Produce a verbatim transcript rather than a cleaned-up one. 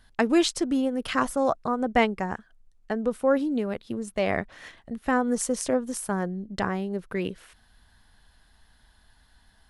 I wished to be in the castle on the Benga, and before he knew it, he was there, and found the sister of the sun dying of grief.